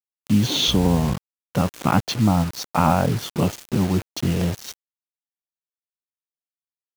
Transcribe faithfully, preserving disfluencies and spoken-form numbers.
he saw that Fatima's eyes were filled with tears.